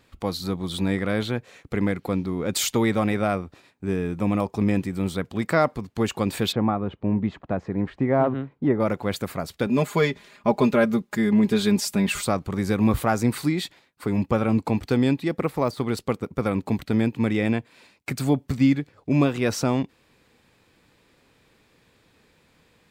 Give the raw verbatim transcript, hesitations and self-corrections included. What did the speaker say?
após os abusos na Igreja, primeiro quando atestou a idoneidade de Dom Manuel Clemente e Dom José Policarpo, depois quando fez chamadas para um bispo que está a ser investigado, uhum. e agora com esta frase. Portanto, não foi, ao contrário do que muita gente se tem esforçado por dizer, uma frase infeliz, foi um padrão de comportamento, e é para falar sobre esse padrão de comportamento, Mariana, que te vou pedir uma reação